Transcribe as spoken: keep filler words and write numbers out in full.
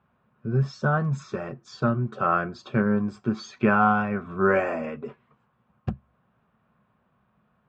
The sunset sometimes turns the sky red.